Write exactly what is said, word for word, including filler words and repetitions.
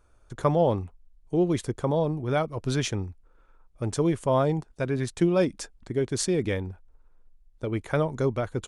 to come on, always to come on without opposition, until we find that it is too late to go to sea again, that we cannot go back at